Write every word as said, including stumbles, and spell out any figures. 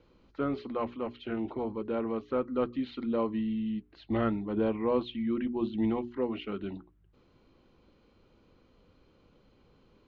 استانیسلاف و در وسط لادیسلاو ویتمن و در راست یوری بوزمینوف را مشاهده می‌کنید.